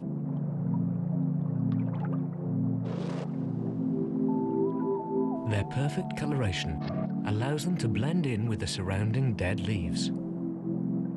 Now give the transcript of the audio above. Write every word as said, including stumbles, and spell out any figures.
Their perfect coloration allows them to blend in with the surrounding dead leaves.